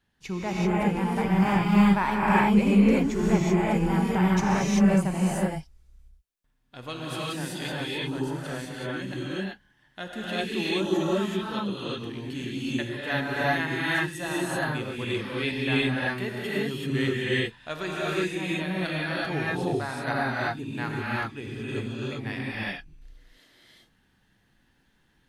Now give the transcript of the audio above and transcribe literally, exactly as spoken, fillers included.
Chú đặt núi Việt Nam tại Nga và anh Nguyễn Hữu Hiển chú đặt núi Việt Nam tại chú đặt núi Israel. Vâng, xin chào chị Huyền, xin chào chị Huyền. Thưa chị Tú, Chúa Chúa của Tổ hợp Thủy Kỳ, Canada, diễn ra điểm của điểm quyền đang kết kết chủ đề. Vậy giờ thì anh thủ số ba điểm nào để được lượng này?